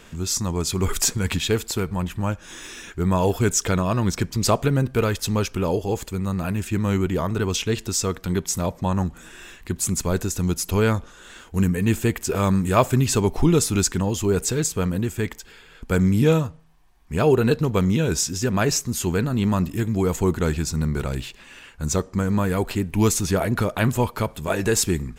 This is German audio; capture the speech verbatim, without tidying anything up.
wissen, aber so läuft es in der Geschäftswelt manchmal. Wenn man auch jetzt, keine Ahnung, es gibt im Supplement-Bereich zum Beispiel auch oft, wenn dann eine Firma über die andere was Schlechtes sagt, dann gibt es eine Abmahnung, gibt es ein zweites, dann wird es teuer. Und im Endeffekt, ähm, ja, finde ich es aber cool, dass du das genau so erzählst, weil im Endeffekt bei mir, ja, oder nicht nur bei mir, es ist ja meistens so, wenn dann jemand irgendwo erfolgreich ist in dem Bereich, dann sagt man immer, ja okay, du hast das ja einfach gehabt, weil deswegen.